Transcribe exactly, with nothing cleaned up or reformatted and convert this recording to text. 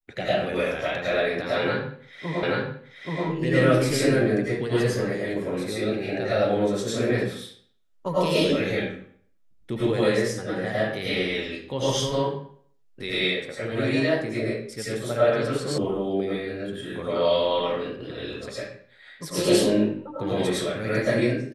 Claro, puede estar cada ventana, ventana, pero adicionalmente puedes manejar información en cada uno de esos elementos. Ok. Por ejemplo, tú puedes manejar el costo de o sea, una vida que tiene ciertos parámetros como volumen, el color, el, o sea, es un como visual, pero también